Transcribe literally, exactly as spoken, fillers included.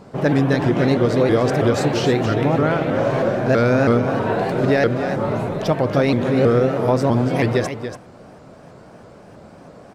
Te mindenképpen igazolja azt, hogy a szükség megvan rá. De, ugye csapataink azon egyeztetnek.